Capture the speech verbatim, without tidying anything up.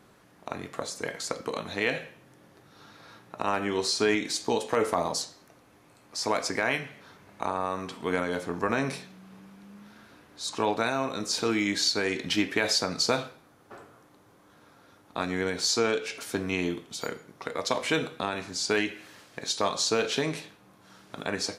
and you press the accept button here, and you will see sports profiles. Select again, and we're going to go for running. Scroll down until you see G P S sensor, and you're going to search for new. So click that option and you can see it starts searching, and any second